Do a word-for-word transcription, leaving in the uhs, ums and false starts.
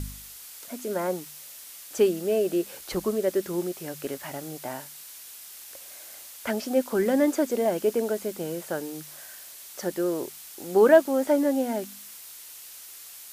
하지만 제 이메일이 조금이라도 도움이 되었기를 바랍니다. 당신의 곤란한 처지를 알게 된 것에 대해선 저도 뭐라고 설명해야 할지